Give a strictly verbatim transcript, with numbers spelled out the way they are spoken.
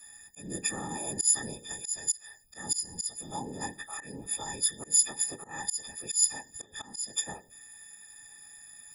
In the dry and sunny places, dozens of long-legged green flies whizzed off the grass at every step the passer took.